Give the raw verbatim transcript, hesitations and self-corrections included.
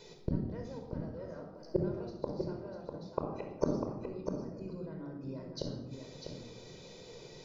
L'empresa operadora no és responsable dels desenvolupaments que pugui patir durant el viatge.